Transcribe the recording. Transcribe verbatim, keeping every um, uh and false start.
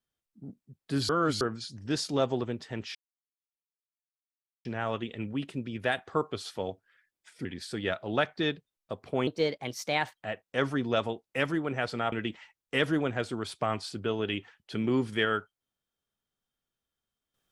deserves this level of intentionality, and we can be that purposeful through these. So yeah, elected, appointed, and staff at every level. Everyone has an opportunity. Everyone has a responsibility to move their